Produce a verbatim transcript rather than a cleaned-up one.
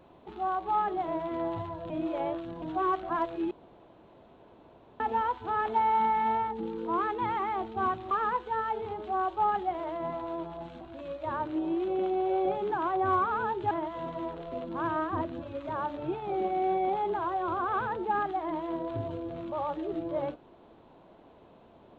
বলে কথাটি ফলে অনেক কথা যাইব বলে আমি নয়ন আজি আমি নয়ন জলে বলতে